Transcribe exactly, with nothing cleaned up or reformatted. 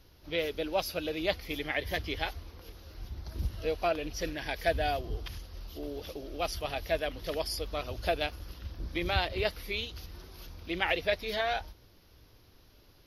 بالوصف الذي يكفي لمعرفتها، يقال إن سنها كذا ووصفها كذا متوسطة أو كذا، بما يكفي لمعرفتها